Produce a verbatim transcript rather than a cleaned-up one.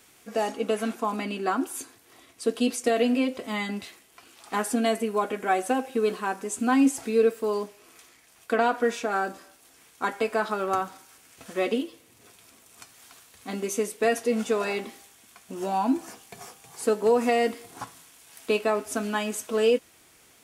that it doesn't form any lumps. So keep stirring it, and as soon as the water dries up, you will have this nice beautiful Kada Prasad Atte ka halwa ready. And this is best enjoyed warm. So go ahead, take out some nice plates.